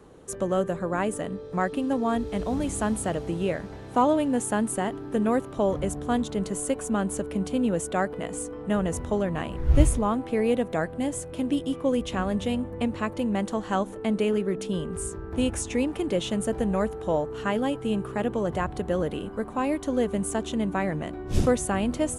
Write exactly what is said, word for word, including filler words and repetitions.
below the horizon, marking the one and only sunset of the year. Following the sunset, the North Pole is plunged into six months of continuous darkness, known as polar night. This long period of darkness can be equally challenging, impacting mental health and daily routines. The extreme conditions at the North Pole highlight the incredible adaptability required to live in such an environment. For scientists